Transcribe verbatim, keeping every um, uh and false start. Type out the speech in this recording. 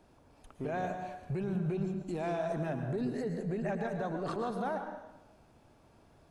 بال بال يا إمام بالأداء ده والإخلاص ده